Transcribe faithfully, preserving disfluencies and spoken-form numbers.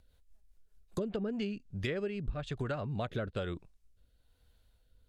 కొంతమంది దేవరీ భాష కూడా మాట్లాడుతారు.